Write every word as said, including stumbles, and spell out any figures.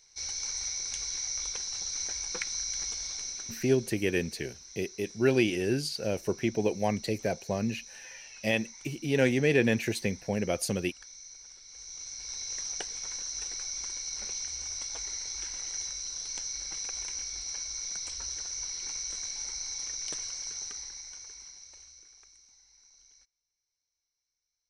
Field to get into. It, it really is uh, for people that want to take that plunge. And, you know, you made an interesting point about some of the